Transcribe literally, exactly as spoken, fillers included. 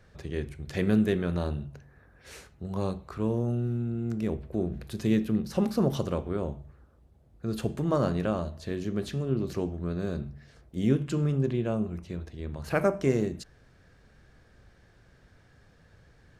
되게 좀 대면대면한 뭔가 그런 게 없고 되게 좀 서먹서먹하더라고요. 그래서 저뿐만 아니라 제 주변 친구들도 들어보면은 이웃 주민들이랑 그렇게 되게 막 살갑게